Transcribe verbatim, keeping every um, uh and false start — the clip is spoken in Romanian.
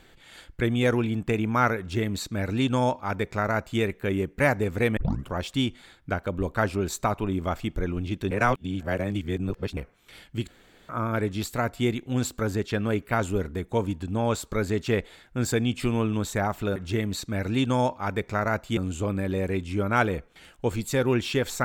Premierul interimar James Merlino a declarat ieri că e prea devreme pentru a ști dacă blocajul statului va fi prelungit în era. A înregistrat ieri unsprezece noi cazuri de covid nouăsprezece, însă niciunul nu se află. James Merlino a declarat ieri în zonele regionale. Ofițerul șef